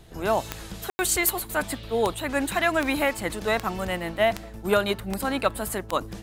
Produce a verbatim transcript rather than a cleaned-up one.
고요. 철우 씨 소속사 측도 최근 촬영을 위해 제주도에 방문했는데 우연히 동선이 겹쳤을 뿐